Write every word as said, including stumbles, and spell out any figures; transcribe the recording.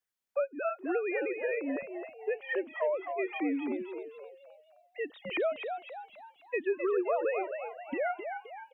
really anything that should cause issues. It's just, it's just really well made. Yeah.